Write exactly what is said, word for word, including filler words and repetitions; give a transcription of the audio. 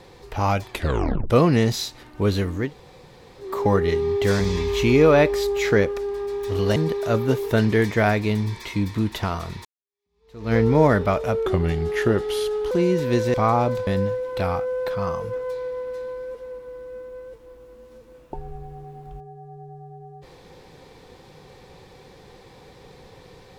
podcast. Bonus was recorded during the GeoX trip Land of the Thunder Dragon to Bhutan. To learn more about upcoming trips, please visit bobman dot com.